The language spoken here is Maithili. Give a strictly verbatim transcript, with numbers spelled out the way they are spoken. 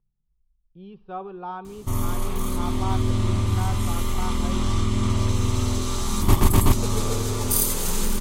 ई सब लामी थाने छापाक एकटा शाखा अछि।